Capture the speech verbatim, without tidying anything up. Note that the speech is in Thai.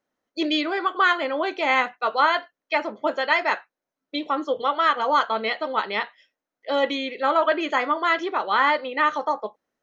ยินดีด้วยมาก ๆ เลยนะเว้ยแก แบบว่าแกสมควรจะได้แบบมีความสุขมาก ๆ แล้วอะ ตอนเนี้ย จังหวะเนี้ย เออ ดี แล้วเราก็ดีใจมาก ๆ ที่แบบว่านีน่าเขาตอบตก